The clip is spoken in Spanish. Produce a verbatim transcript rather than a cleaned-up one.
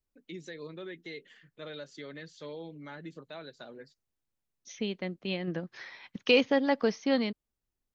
Y segundo, de que las relaciones son más disfrutables, ¿sabes? Sí, te entiendo. Es que esa es la cuestión.